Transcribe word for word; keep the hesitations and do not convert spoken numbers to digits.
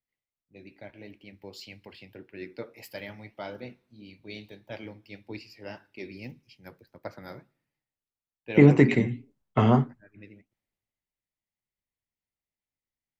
dedicarle el tiempo cien por ciento al proyecto. Estaría muy padre y voy a intentarlo un tiempo y si se da, qué bien, y si no, pues no pasa nada. Pero creo Fíjate que, que, ajá, ajá, dime, dime.